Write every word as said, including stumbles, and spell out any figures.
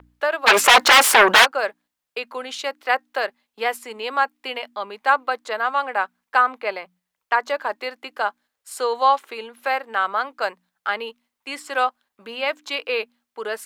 तर वर्साच्या सौदागर एकोणीसशे त्र्याहत्तर ह्या सिनेमांत तिणें अमिताभ बच्चना वांगडा काम केलें, ताचे खातीर तिका सवो फिल्मफेअर नामांकन आनी तिसरो बी एफ जे ए पुरस्कार